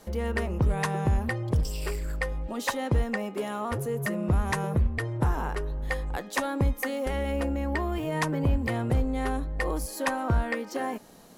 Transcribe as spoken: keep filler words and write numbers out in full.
Dear Ben cry, Moshebe maybe I ought to ma. Ah, I try me to hey me woo ya me name ya menya. Oh so I reject.